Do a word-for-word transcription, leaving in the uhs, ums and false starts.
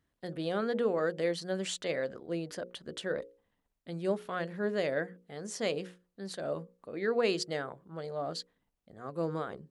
and beyond the door there's another stair that leads up to the turret, and you'll find her there and safe, and so go your ways now, Moneylaws, and I'll go mine.